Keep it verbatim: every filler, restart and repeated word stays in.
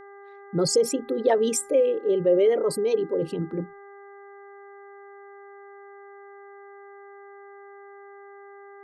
No sé si tú ya viste El bebé de Rosemary, por ejemplo.